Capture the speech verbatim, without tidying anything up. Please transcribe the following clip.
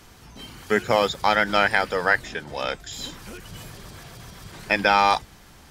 because I don't know how direction works. And uh,